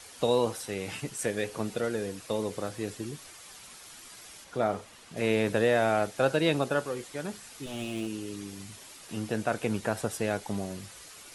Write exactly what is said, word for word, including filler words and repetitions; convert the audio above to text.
todo se, se descontrole del todo, por así decirlo. Claro, eh, daría, trataría de encontrar provisiones y intentar que mi casa sea como